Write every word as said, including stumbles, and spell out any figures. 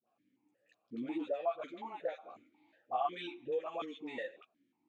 میں دعویٰ کرتا ہوں نا کہ عامل دو نمبر ہوتی ہے،